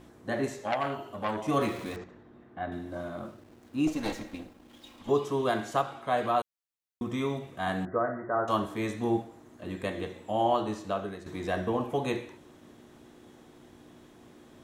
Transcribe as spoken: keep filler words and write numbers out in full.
That is all about your request and uh, easy recipe. Go through and subscribe us on YouTube and join with us on Facebook, and you can get all these lovely recipes. And don't forget